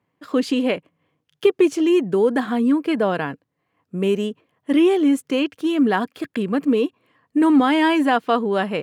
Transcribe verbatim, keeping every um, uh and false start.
خوشی ہے کہ پچھلی دو دہائیوں کے دوران میری ریئل اسٹیٹ کی املاک کی قیمت میں نمایاں اضافہ ہوا ہے۔